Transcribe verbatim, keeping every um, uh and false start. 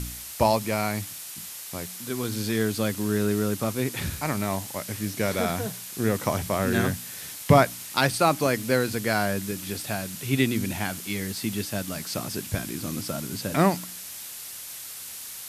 bald guy. Like, was his ears like really, really puffy? I don't know if he's got a real cauliflower no. ear. But I stopped, like, there was a guy that just had, he didn't even have ears. He just had, like, sausage patties on the side of his head. I don't,